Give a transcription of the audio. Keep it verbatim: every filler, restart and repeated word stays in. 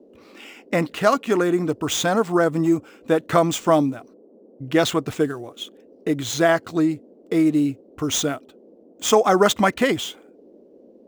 and calculating the percent of revenue that comes from them. Guess what the figure was? Exactly eighty percent. So I rest my case.